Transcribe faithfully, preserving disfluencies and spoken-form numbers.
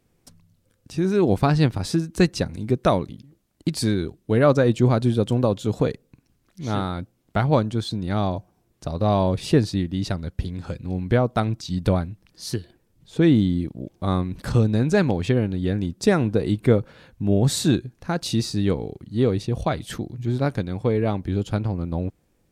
其实我发现法师在讲一个道理，一直围绕在一句话，就叫中道智慧。那白话文就是你要找到现实与理想的平衡，我们不要当极端。是，所以嗯，可能在某些人的眼里，这样的一个模式，它其实有也有一些坏处，就是它可能会让比如说传统的农